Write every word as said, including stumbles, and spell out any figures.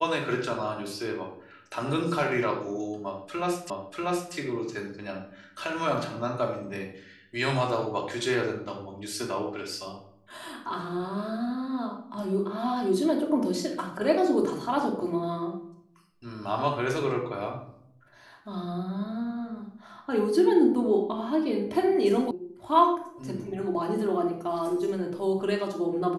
전에 그랬잖아, 뉴스에 막 당근칼이라고 막 플라스틱, 막 플라스틱으로 된 그냥 칼 모양 장난감인데 위험하다고 막 규제해야 된다고 막 뉴스에 나오고 그랬어. 아, 아, 요, 아, 요즘엔 조금 더 심, 아, 그래가지고 다 사라졌구나. 음, 아마 그래서 그럴 거야. 아, 아, 요즘에는 또 뭐, 아, 하긴, 펜 이런 거, 화학 제품 음, 이런 거 많이 들어가니까 요즘에는 더 그래가지고 없나